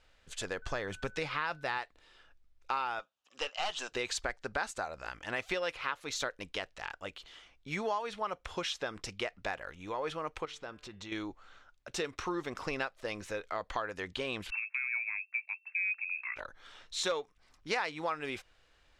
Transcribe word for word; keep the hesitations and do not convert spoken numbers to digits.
to their players, but they have that uh, that edge that they expect the best out of them. And I feel like Hafley's starting to get that. Like, you always want to push them to get better. You always want to push them to do, to improve and clean up things that are part of their games. So, yeah, you want them to be